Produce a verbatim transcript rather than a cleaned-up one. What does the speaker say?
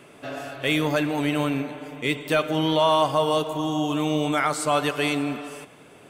أيها المؤمنون اتقوا الله وكونوا مع الصادقين.